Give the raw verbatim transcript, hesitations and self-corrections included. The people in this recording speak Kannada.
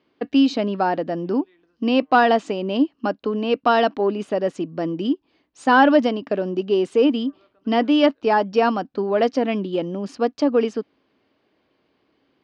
ಪ್ರತಿ ಶನಿವಾರದಂದು ನೇಪಾಳ ಸೇನೆ ಮತ್ತು ನೇಪಾಳ ಪೊಲೀಸರ ಸಿಬ್ಬಂದಿ ಸಾರ್ವಜನಿಕರೊಂದಿಗೆ ಸೇರಿ ನದಿಯ ತ್ಯಾಜ್ಯ ಮತ್ತು ಒಳಚರಂಡಿಯನ್ನು ಸ್ವಚ್ಛಗೊಳಿಸುತ್ತಾರೆ.